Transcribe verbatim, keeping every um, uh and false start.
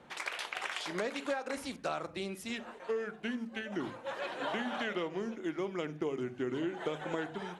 Și medicul e agresiv, dar dinții... Dinții nu. Dinții rămân, îl luăm la întoarcere, dacă mai sunt